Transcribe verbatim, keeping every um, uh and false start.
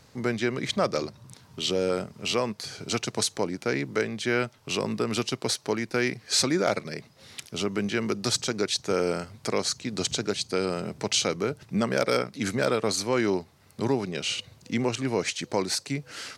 będziemy iść nadal, że rząd Rzeczypospolitej będzie rządem Rzeczypospolitej solidarnej, że będziemy dostrzegać te troski, dostrzegać te potrzeby na miarę i w miarę rozwoju również i możliwości Polski